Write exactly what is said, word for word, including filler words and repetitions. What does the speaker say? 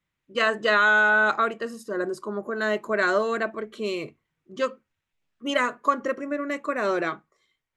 Ya, ya, ahorita se estoy hablando es como con la decoradora, porque yo, mira, encontré primero una decoradora